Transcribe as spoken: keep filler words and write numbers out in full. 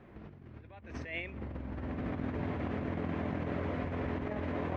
It's about the same.